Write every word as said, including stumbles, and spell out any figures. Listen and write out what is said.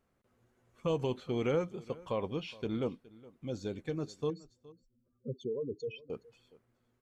Taweḍ turad teqquṛdec tellem, mazal kan ad teṭṭeẓ ad tuɣal d taceṭṭiḍt.